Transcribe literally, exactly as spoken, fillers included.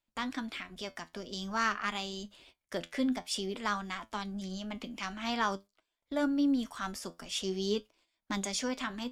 ตั้งคำถามเกี่ยวกับตัวเองว่าอะไรเกิดขึ้นกับชีวิตเราณตอนนี้มันถึงทำให้เราเริ่มไม่มีความสุขกับชีวิตมันจะช่วยทำให้